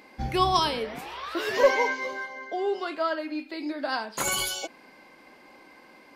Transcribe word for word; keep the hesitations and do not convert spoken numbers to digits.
God! Oh my god, I be fingered at.